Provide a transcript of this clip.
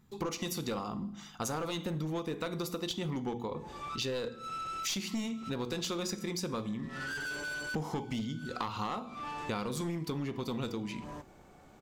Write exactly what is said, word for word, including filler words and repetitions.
proč něco dělám a zároveň ten důvod je tak dostatečně hluboko, že všichni, nebo ten člověk, se kterým se bavím, pochopí, aha, já rozumím tomu, že po tomhle touží.